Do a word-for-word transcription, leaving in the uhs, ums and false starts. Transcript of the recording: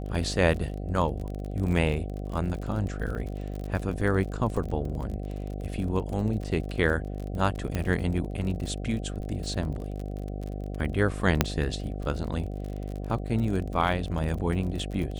I said, "No, you may, on the contrary, have a very comfortable one, if you will only take care not to enter into any disputes with the assembly." "My dear friend," says he pleasantly, "how can you advise my avoiding disputes?